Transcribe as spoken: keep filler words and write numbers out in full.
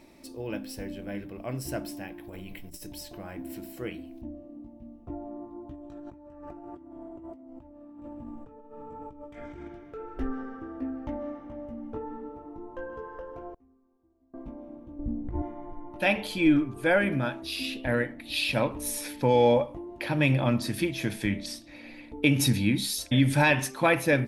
All episodes are available on Substack, where you can subscribe for free. Thank you very much, Eric Schultz, for coming on to Future of Foods interviews. You've had quite a